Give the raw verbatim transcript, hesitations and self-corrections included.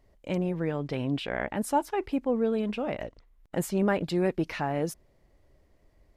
any real danger. And so that's why people really enjoy it. And so you might do it because